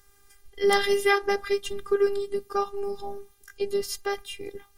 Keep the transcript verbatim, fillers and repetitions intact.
La réserve abrite une colonie de cormorans et de spatules.